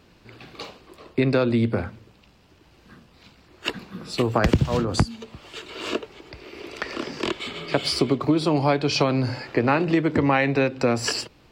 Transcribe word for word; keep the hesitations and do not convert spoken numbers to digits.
in der Liebe. Soweit Paulus. Ich habe es zur Begrüßung heute schon genannt, liebe Gemeinde, dass